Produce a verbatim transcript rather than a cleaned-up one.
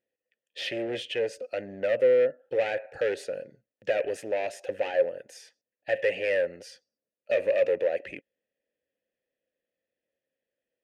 She was just another black person that was lost to violence at the hands of other black people.